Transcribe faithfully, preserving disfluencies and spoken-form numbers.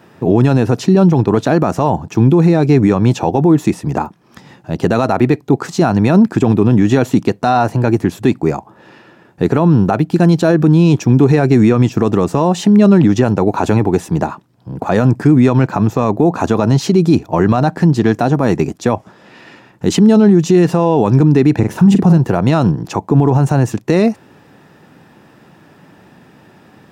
오 년에서 칠 년 정도로 짧아서 중도 해약의 위험이 적어 보일 수 있습니다. 게다가 납입액도 크지 않으면 그 정도는 유지할 수 있겠다 생각이 들 수도 있고요. 그럼 납입기간이 짧으니 중도 해약의 위험이 줄어들어서 십 년을 유지한다고 가정해 보겠습니다. 과연 그 위험을 감수하고 가져가는 실익이 얼마나 큰지를 따져봐야 되겠죠. 십 년을 유지해서 원금 대비 백삼십 퍼센트라면 적금으로 환산했을 때